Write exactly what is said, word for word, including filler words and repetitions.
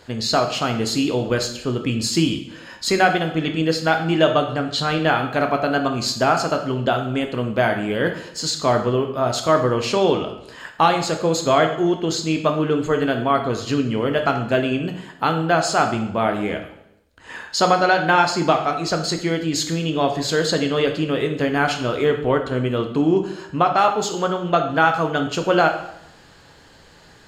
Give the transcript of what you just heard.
ng South China Sea o West Philippine Sea. Sinabi ng Pilipinas na nilabag ng China ang karapatan ng mangisda sa tatlong daang metrong barrier sa Scarborough, uh, Scarborough Shoal. Ayon sa Coast Guard, utos ni Pangulong Ferdinand Marcos Junior na tanggalin ang nasabing barrier. Samantala, nasibak ang isang security screening officer sa Ninoy Aquino International Airport Terminal two matapos umanong magnakaw ng tsokolat